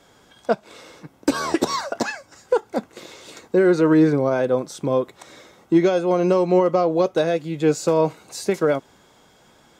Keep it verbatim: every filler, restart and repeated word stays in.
There's a reason why I don't smoke. You guys want to know more about what the heck you just saw? Stick around.